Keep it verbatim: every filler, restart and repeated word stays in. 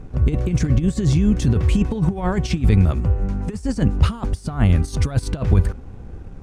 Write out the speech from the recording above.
It introduces you to the people who are achieving them. This isn't pop science dressed up with